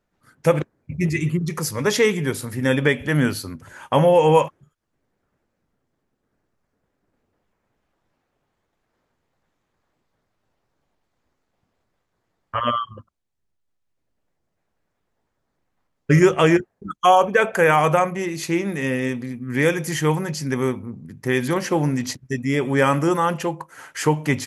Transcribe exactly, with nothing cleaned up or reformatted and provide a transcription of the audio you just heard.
Tabii ikinci, ikinci kısmında şeye gidiyorsun. Finali beklemiyorsun. Ama o, o ayı, ayı. Aa, bir dakika ya, adam bir şeyin e, bir reality şovun içinde, böyle bir televizyon şovunun içinde diye uyandığın an çok şok geçirici.